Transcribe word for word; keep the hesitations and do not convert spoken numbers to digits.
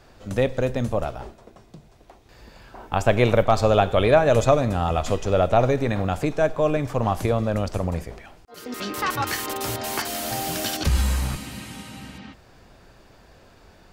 de pretemporada. Hasta aquí el repaso de la actualidad, ya lo saben, a las ocho de la tarde tienen una cita con la información de nuestro municipio.